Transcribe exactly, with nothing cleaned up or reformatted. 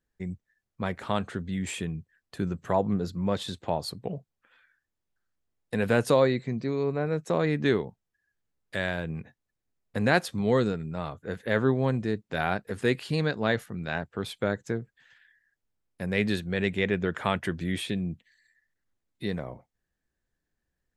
my contribution to the problem as much as possible. And if that's all you can do, then that's all you do. And and that's more than enough. If everyone did that, if they came at life from that perspective and they just mitigated their contribution, you know,